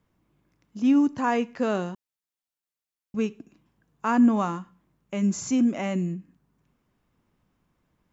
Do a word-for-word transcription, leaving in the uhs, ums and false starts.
Liu Thai Ker, Hedwig Anuar and Sim Ann